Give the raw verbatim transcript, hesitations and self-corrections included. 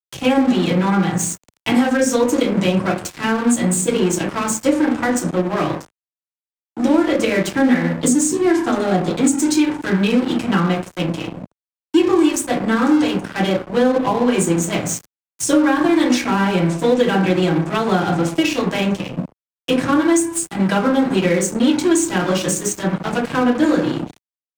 can be enormous and have resulted in bankrupt towns and cities across different parts of the world. Lord Adair Turner is a senior fellow at the Institute for New Economic Thinking. He believes that non-bank credit will always exist, so rather than try and fold it under the umbrella of official banking, economists and government leaders need to establish a system of accountability